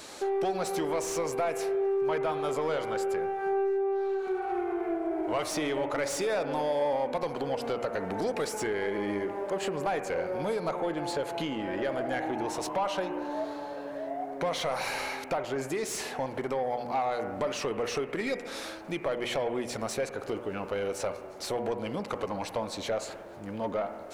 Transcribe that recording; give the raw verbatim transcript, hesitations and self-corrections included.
полностью воссоздать Майдан Незалежности во всей его красе, но потом подумал, что это как бы глупости. И, в общем, знаете, мы находимся в Киеве. Я на днях виделся с Пашей. Паша также здесь, он передал вам большой-большой привет и пообещал выйти на связь, как только у него появится свободная минутка, потому что он сейчас немного